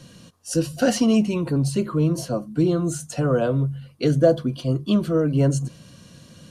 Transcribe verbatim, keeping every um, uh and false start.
The fascinating consequence of Bayes' theorem is that we can infer against them.